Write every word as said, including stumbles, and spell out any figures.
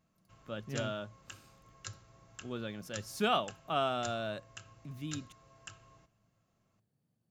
But yeah. uh, what was I gonna say? So uh, the